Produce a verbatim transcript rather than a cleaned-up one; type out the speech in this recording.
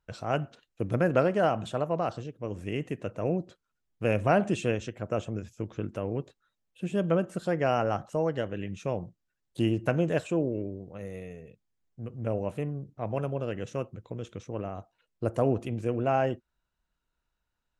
אחד, ובאמת ברגע, בשלב הבא, אחרי שכבר זיהיתי את הטעות, והבנתי ש, שקרתה שם איזה סוג של טעות, אני חושב שבאמת צריך רגע לעצור רגע ולנשום, כי תמיד איכשהו אה, מעורבים המון המון רגשות בכל מה שקשור לטעות, אם זה אולי